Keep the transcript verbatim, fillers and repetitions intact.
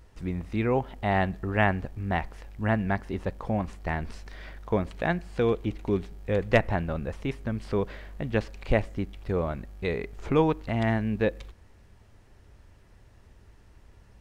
between zero and rand max. Rand max is a constant constant so it could uh, depend on the system, so I just cast it to on a float and uh,